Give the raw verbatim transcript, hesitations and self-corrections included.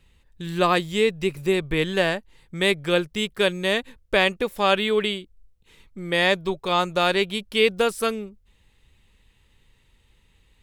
लाइयै दिखदे बेल्लै में गलती कन्नै पैंट फाड़ी ओड़ी। में दुकानदारै गी केह् दस्सङ?